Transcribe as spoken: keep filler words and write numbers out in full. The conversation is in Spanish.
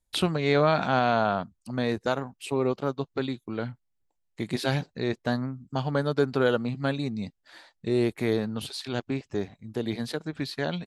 Eso me lleva a meditar sobre otras dos películas que quizás eh, están más o menos dentro de la misma línea, eh, que no sé si las viste, Inteligencia Artificial